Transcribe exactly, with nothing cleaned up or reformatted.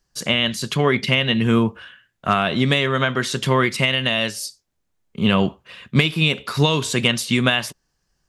and Satori Tannen, who uh, you may remember Satori Tannen as, you know, making it close against UMass